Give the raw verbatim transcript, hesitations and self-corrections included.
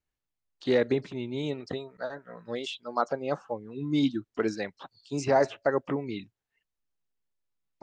que é bem pequenininho, não tem, né, não, não enche, não mata nem a fome. Um milho, por exemplo, quinze reais tu paga por um milho.